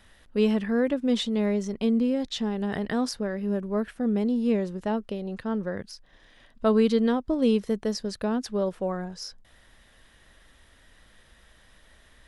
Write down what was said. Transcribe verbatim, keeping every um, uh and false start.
We had heard of missionaries in India, China, and elsewhere who had worked for many years without gaining converts, but we did not believe that this was God's will for us.